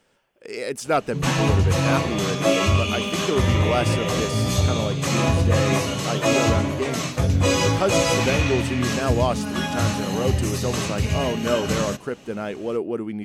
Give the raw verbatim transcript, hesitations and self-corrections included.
It's not that people would have been happy or anything, but I think there would be less of this kind of like Tuesday idea around the game. Because it's the Bengals who you've now lost three times in a row to, it's almost like, oh no, they're our kryptonite. What, what do we need